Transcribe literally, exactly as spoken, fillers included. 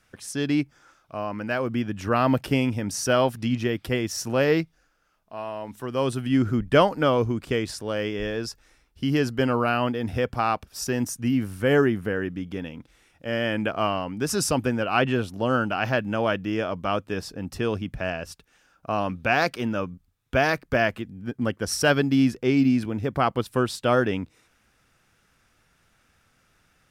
York City, um, and that would be the Drama King himself, D J Kay Slay. Um, for those of you who don't know who Kay Slay is, he has been around in hip-hop since the very, very beginning. And um, this is something that I just learned. I had no idea about this until he passed. Um, back in the back, back in like the seventies, eighties, when hip-hop was first starting,